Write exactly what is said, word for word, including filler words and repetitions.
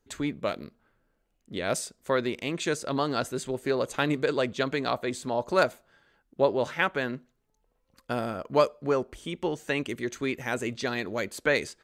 tweet button. Yes, for the anxious among us, this will feel a tiny bit like jumping off a small cliff. What will happen, uh, what will people think if your tweet has a giant white space?